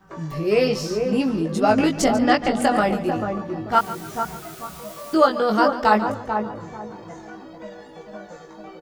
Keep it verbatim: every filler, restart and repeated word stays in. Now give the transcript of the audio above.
ಭೇಷ್, ನೀವ್ ನಿಜವಾಗ್ಲೂ ಚೆನ್ನಾಗಿ ಕೆಲಸ ಮಾಡಿದೀರಿ ಅನ್ನೋ ಹಾಗೆ ಕಾಣ್